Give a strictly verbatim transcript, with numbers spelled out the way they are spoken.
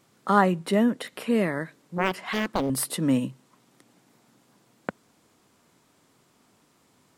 I don't care what happens to me.